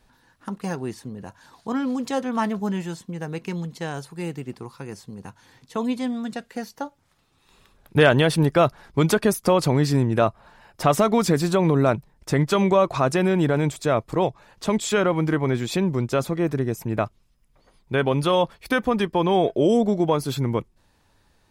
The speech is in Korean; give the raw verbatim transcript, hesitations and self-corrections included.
함께하고 있습니다. 오늘 문자들 많이 보내주셨습니다. 몇 개 문자 소개해드리도록 하겠습니다. 정희진 문자캐스터. 네, 안녕하십니까. 문자캐스터 정희진입니다. 자사고 재지정 논란, 쟁점과 과제는 이라는 주제 앞으로 청취자 여러분들이 보내주신 문자 소개해드리겠습니다. 네, 먼저 휴대폰 뒷번호 오오구구 번 쓰시는 분.